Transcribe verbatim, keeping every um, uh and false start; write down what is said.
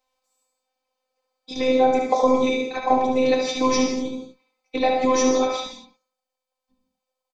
Il est l'un des premiers à combiner la phylogénie et la biogéographie.